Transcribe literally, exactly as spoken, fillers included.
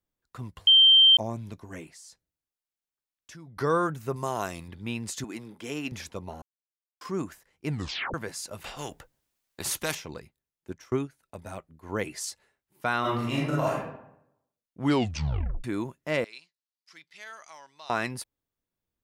complete on the grace. To gird the mind means to engage the mind, truth in the service of hope, especially the truth about grace found in the Bible. Will do. To A, prepare our minds